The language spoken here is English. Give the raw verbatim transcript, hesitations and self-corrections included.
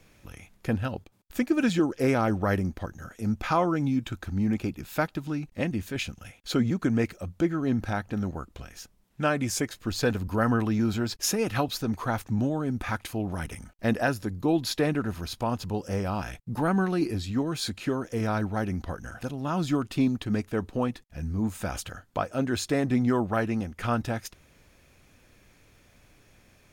can help. Think of it as your A I writing partner, empowering you to communicate effectively and efficiently so you can make a bigger impact in the workplace. ninety-six percent of Grammarly users say it helps them craft more impactful writing. And as the gold standard of responsible A I, Grammarly is your secure A I writing partner that allows your team to make their point and move faster by understanding your writing and context